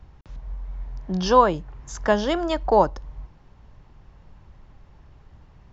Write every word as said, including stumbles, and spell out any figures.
джой скажи мне код